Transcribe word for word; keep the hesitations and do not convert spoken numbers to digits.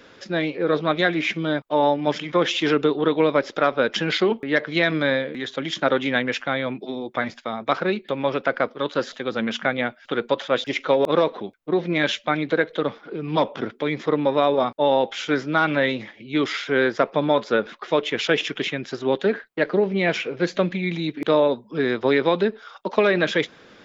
Rozmawialiśmy o możliwości, żeby uregulować sprawę czynszu. Jak wiemy, jest to liczna rodzina i mieszkają u państwa Bahrein. To może taki proces tego zamieszkania, który potrwać gdzieś koło roku. Również pani dyrektor MOPR poinformowała o przyznanej już zapomodze w kwocie sześć tysięcy złotych, jak również wystąpili do wojewody o kolejne sześć